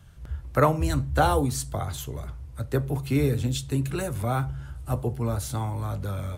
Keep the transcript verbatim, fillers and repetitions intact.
para aumentar o espaço lá. Até porque a gente tem que levar a população lá da,